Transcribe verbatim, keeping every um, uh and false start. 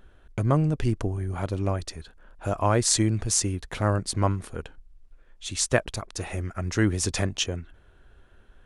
Among the people who had alighted, her eye soon perceived Clarence Mumford. She stepped up to him and drew his attention.